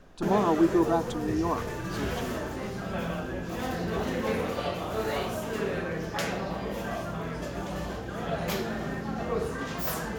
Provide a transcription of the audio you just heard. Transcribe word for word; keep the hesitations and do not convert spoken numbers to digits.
Tomorrow we go back to New York.